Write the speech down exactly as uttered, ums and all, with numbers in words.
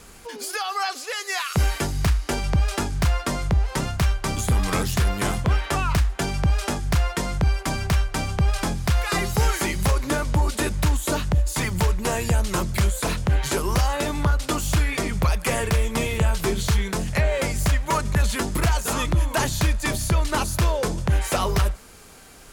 С днем рождения! С днем рождения! Кайфуй! Сегодня будет туса, сегодня я напьюся. Желаем от души покорения вершин. Эй, сегодня же праздник, тащите все на стол. Салат